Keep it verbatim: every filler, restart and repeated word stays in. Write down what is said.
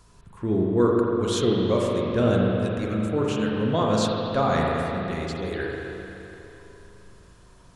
Cruel work was so roughly done that the unfortunate Romanus died a few days later.